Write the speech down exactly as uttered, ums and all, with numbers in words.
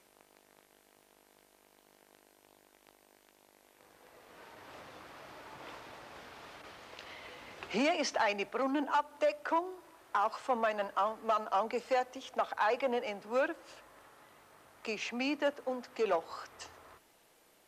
Hier ist eine Brunnenabdeckung, auch von meinem Mann angefertigt, nach eigenem Entwurf, geschmiedet und gelocht.